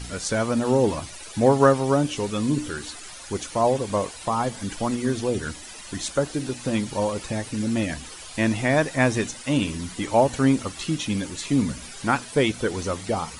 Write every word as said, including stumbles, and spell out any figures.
a Savonarola, more reverential than Luther's, which followed about five and twenty years later, respected the thing while attacking the man, and had as its aim the altering of teaching that was human, not faith that was of God.